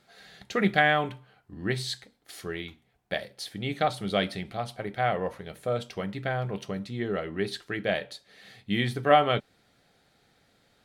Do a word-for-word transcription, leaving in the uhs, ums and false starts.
twenty pounds risk-free bet. For new customers eighteen plus, Paddy Power are offering a first twenty pounds or twenty euro risk-free bet. Use the promo